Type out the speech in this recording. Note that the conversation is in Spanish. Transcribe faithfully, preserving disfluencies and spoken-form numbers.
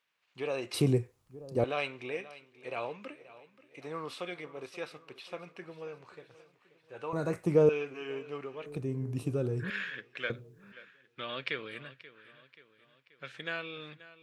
Yo era de Chile y hablaba inglés, era hombre y tenía un usuario que parecía sospechosamente como de mujer. así. Era toda una táctica de, de neuromarketing digital ahí. Claro. No, qué buena. Al final.